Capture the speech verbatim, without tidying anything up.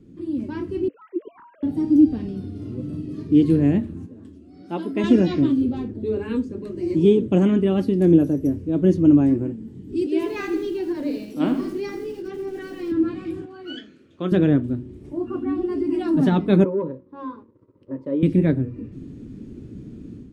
बाढ़ के भी वर्षा के भी पानी ये जो है आपको कैसे लगता है? आराम से बोलते हैं। ये प्रधानमंत्री आवास योजना मिला था क्या? ये अपने से बनवाए घर? ये दूसरे आदमी के घर है। हां दूसरे आदमी के घर में बना रहे हैं। हमारा घर वो है। कौन सा घर है आपका? वो खपरा वाला जो गिरा हुआ है। अच्छा आपका घर वो है। हां अच्छा ये किसका घर है?